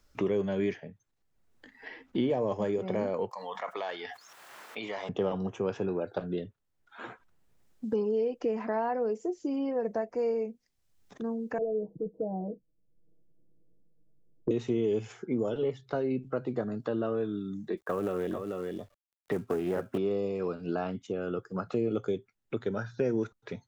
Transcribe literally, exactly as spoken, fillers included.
de una virgen. Y abajo hay otra, o como otra playa. Y la gente va mucho a ese lugar también. Ve, qué raro. Ese sí, de verdad que nunca lo había escuchado. Sí, sí, es, igual está ahí prácticamente al lado del, del Cabo de la Vela, o la Vela. Te puedes ir a pie o en lancha, lo que más te, lo que, lo que más te guste.